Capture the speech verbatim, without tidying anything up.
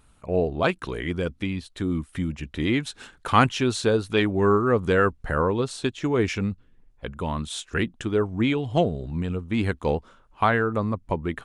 All likely that these two fugitives, conscious as they were of their perilous situation, had gone straight to their real home in a vehicle hired on the public